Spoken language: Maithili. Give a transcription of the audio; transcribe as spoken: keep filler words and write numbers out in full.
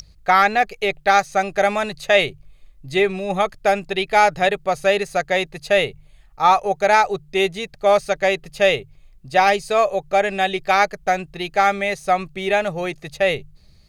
कानक एकटा सङ्क्रमण छै जे मुँहक तन्त्रिका धरि पसरि सकैत छै आ ओकरा उत्तेजित कऽ सकैत छै जाहिसँ ओकर नलिकाक तन्त्रिकामे सम्पीड़न होइत छै।